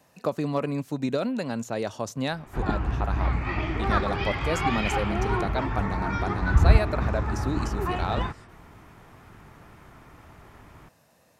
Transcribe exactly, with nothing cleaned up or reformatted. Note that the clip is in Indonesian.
Coffee Morning Fubidon dengan saya hostnya Fuad Harahap. Ini adalah podcast di mana saya menceritakan pandangan-pandangan saya terhadap isu-isu viral